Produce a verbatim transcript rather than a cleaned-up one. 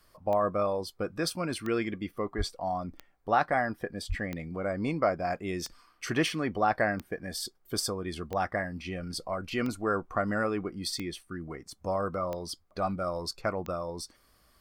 barbells, but this one is really going to be focused on Black Iron Fitness training. What I mean by that is traditionally Black Iron Fitness facilities or Black Iron gyms are gyms where primarily what you see is free weights, barbells, dumbbells, kettlebells.